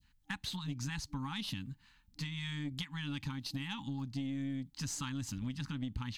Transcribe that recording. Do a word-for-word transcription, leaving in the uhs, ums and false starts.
absolute exasperation, do you get rid of the coach now, or do you just say, listen, we just got to be patient